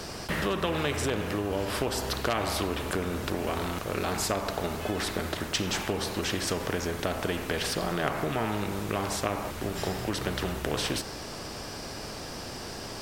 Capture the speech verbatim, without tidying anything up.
Vă dau un exemplu. Au fost cazuri când am lansat concurs pentru cinci posturi și s-au prezentat trei persoane. Acum am lansat un concurs pentru un post și